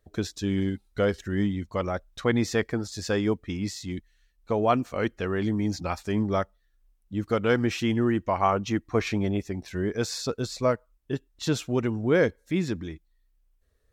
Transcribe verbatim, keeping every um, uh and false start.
caucus to go through. You've got like twenty seconds to say your piece. You got one vote that really means nothing. Like, you've got no machinery behind you pushing anything through. It's it's like, it just wouldn't work feasibly.